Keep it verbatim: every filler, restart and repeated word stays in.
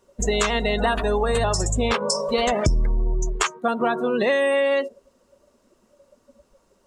And then that's the way of a king, yeah. Congratulations.